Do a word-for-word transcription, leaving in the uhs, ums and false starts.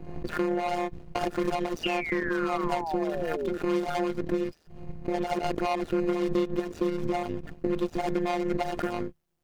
I forgot my soccer, I'm not sure after forty hours apiece. When I had promised we really did get things done, we just had the man in the background.